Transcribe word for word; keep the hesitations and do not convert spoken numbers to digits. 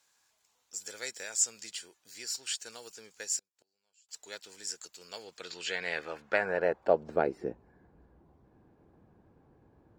Здравейте, аз съм Дичо. Вие слушате новата ми песен Полунощ, която влиза като ново предложение в БНР Топ двайсет.